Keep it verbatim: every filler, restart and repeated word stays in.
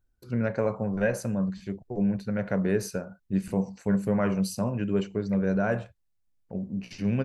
daquela conversa, mano, que ficou muito na minha cabeça, e foi, foi, foi uma junção de duas coisas, na verdade. De uma